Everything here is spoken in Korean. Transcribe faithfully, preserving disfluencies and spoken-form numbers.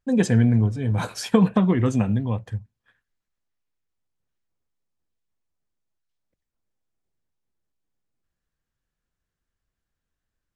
하는 게 재밌는 거지. 막 수영하고 이러진 않는 것 같아요.